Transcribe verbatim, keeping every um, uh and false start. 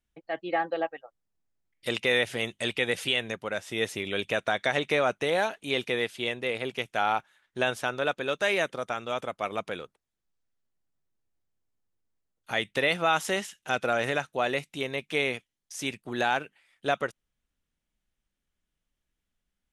está tirando la pelota. El que defen- el que defiende, por así decirlo. El que ataca es el que batea y el que defiende es el que está lanzando la pelota y a- tratando de atrapar la pelota. Hay tres bases a través de las cuales tiene que circular la persona.